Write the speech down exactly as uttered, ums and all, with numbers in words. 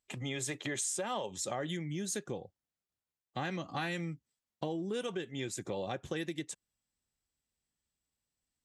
music yourselves. Are you musical? I'm I'm a little bit musical. I play the guitar.